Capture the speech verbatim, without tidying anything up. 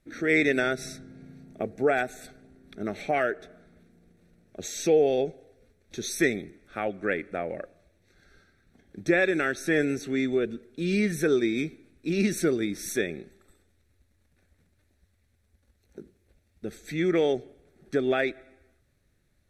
create in us a breath and a heart, a soul to sing, how great thou art. Dead in our sins, we would easily, easily sing. The futile delight